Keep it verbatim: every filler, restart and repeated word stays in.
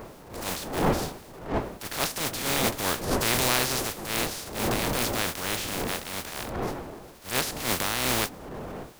The custom tuning fork stabilizes the face and dampens vibration at impact. This, combined with